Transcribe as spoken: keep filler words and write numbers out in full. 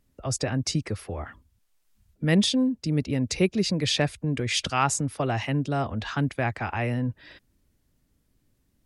aus der Antike vor. Menschen, die mit ihren täglichen Geschäften durch Straßen voller Händler und Handwerker eilen,